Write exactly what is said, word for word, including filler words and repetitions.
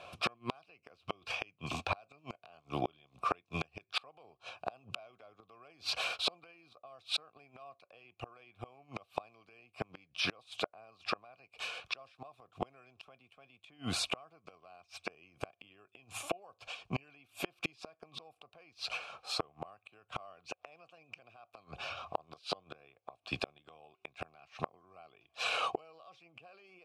Dramatic as both Hayden Paddon and William Creighton hit trouble and bowed out of the race. Sundays are certainly not a parade home. The final day can be just as dramatic. Josh Moffat, winner in twenty twenty-two, started the last day that year in fourth, nearly fifty seconds off the pace. So mark your cards. Anything can happen on the Sunday of the Donegal International Rally. Well, Oisin Kelly